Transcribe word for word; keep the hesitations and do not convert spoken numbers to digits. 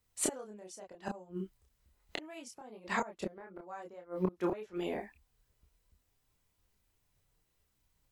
settled in their second home, and Ray's finding it hard to remember why they ever moved away from here.